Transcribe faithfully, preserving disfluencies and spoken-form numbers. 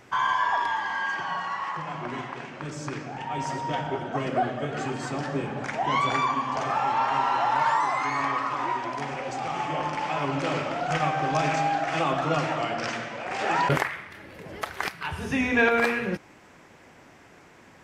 This is Ice is back with a brand new adventure of something. I don't know. Turn off the lights and I'll glow. All right, now. I see you.